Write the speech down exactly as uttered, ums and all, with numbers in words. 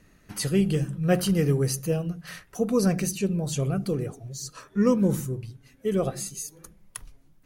Trig, matinée de western, propose un questionnement sur l'intolérance, l'homophobie et le racisme.